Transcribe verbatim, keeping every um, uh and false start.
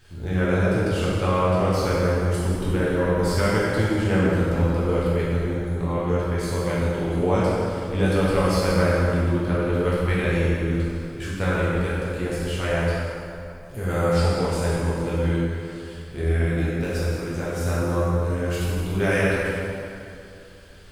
Igen, rettenetes ott a transfernek struktúrájáról beszélgettünk, és nem mutattam ott a WordPay nekünk, a WordPay szolgáltató volt, illetve a transferben indult el, hogy a WordPay leépült, és utána építette ki ezt a saját sok országban levő decentralizált számla struktúráját.